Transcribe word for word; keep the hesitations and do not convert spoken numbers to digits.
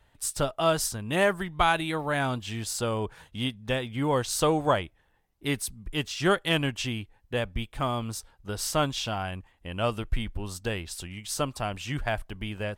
to us and everybody around you. So you, that you are so right. It's it's your energy that becomes the sunshine in other people's days. So you sometimes you have to be that